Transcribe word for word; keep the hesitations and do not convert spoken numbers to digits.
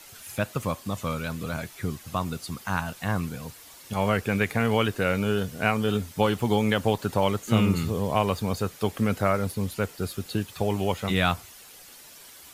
fett att få öppna för ändå det här kultbandet som är Anvil. Ja, verkligen. Det kan ju vara lite nu. Anvil var ju på gång där på åttiotalet sen, mm. så alla som har sett dokumentären som släpptes för typ tolv år sedan. Ja.